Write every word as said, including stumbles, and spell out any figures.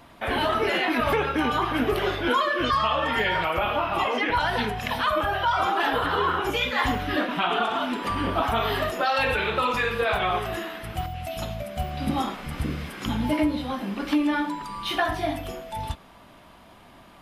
好远，好了，好远。啊，我的包，进来。大概整个动线是这样啊。嘟嘟，妈咪在跟你说话，怎么不听呢？去道歉。